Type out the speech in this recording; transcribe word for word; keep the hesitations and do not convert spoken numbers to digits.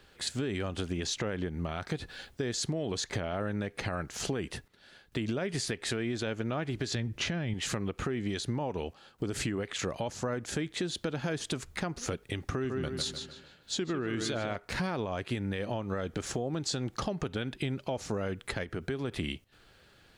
X V onto the Australian market, their smallest car in their current fleet. The latest X V is over ninety percent changed from the previous model, with a few extra off-road features but a host of comfort improvements. Subarus are car-like in their on-road performance and competent in off-road capability.